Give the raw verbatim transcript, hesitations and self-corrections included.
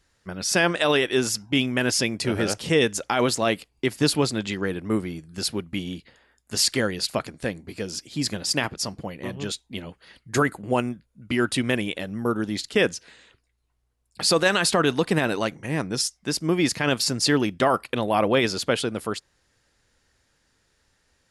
Man, Sam Elliott is being menacing to uh-huh. his kids. I was like, if this wasn't a G-rated movie, this would be the scariest fucking thing, because he's going to snap at some point and mm-hmm. just, you know, drink one beer too many and murder these kids. So then I started looking at it like, man, this this movie is kind of sincerely dark in a lot of ways, especially in the first.